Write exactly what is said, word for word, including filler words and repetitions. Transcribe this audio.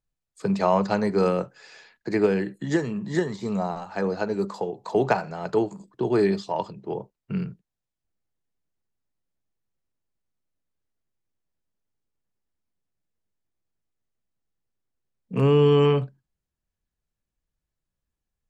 粉条它那个它这个韧韧性啊，还有它那个口口感呐、都都会好很多。嗯。嗯，